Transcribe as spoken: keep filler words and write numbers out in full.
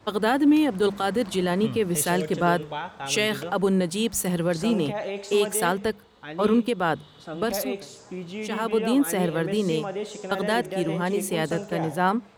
Baghdad में अब्दुल कादिर जिलानी के विसाल के बाद शेख अबू नजीब सहरवर्दी ने एक साल तक और उनके बाद बरसों शहाबुद्दीन सहरवर्दी ने बगदाद की रूहानी सियादत का निज़ाम